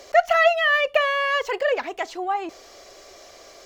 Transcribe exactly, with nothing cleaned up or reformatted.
ก็ใช่ไงแกฉันก็เลยอยากให้แกช่วย